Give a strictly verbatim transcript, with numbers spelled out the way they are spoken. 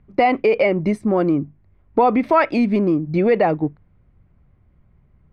ten a m dis morning but before evening di weather go